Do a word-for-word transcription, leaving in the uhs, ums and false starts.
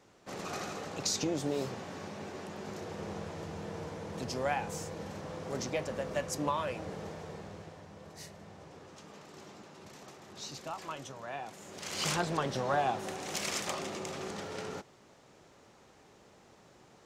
Excuse me. The giraffe. Where'd you get that? that? That's mine. She's got my giraffe. She has my giraffe.